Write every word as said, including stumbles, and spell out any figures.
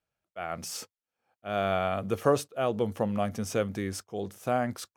bands. Uh, the first album from nineteen seventy is called Thanks